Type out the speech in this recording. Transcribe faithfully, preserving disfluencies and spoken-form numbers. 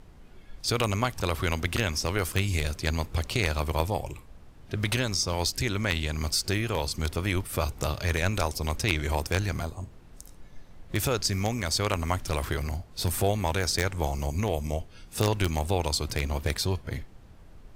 Sådana maktrelationer begränsar vår frihet genom att parkera våra val. Det begränsar oss till och med genom att styra oss mot vad vi uppfattar är det enda alternativ vi har att välja mellan. Vi föds i många sådana maktrelationer som formar de sedvanor, normer, fördomar, vardagsrutiner och växer upp i.